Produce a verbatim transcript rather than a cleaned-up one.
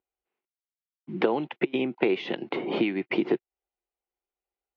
"Don't be impatient," he repeated.